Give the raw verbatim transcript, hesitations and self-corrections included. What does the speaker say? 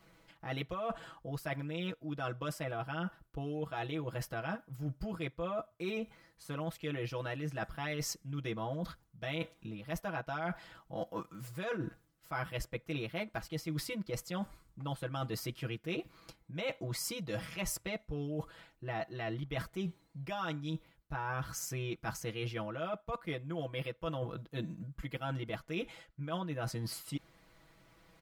Allez pas au Saguenay ou dans le Bas-Saint-Laurent pour aller au restaurant. Vous pourrez pas. Et selon ce que les journalistes de la presse nous démontrent, ben les restaurateurs on, on, veulent faire respecter les règles parce que c'est aussi une question non seulement de sécurité, mais aussi de respect pour la, la liberté gagnée par ces, par ces régions-là. Pas que nous, on mérite pas non, une plus grande liberté, mais on est dans une situation